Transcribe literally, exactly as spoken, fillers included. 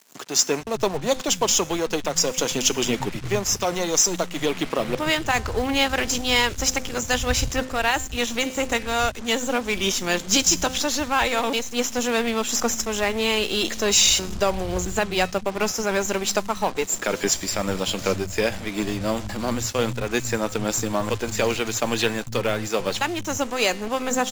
z tym, no to mówię, jak ktoś potrzebuje, to i tak sobie wcześniej czy później kupi, więc to nie jest taki wielki problem. Powiem tak, u mnie w rodzinie coś takiego zdarzyło się tylko raz i już więcej tego nie zrobiliśmy. Dzieci to przeżywają, jest, jest to żywe mimo wszystko stworzenie i ktoś w domu zabija to po prostu zamiast zrobić to fachowiec. Karp jest wpisany w naszą tradycję wigilijną. Mamy swoją tradycję, natomiast nie mamy potencjału, żeby samodzielnie to realizować. Dla mnie to jest obojętne, bo my zawsze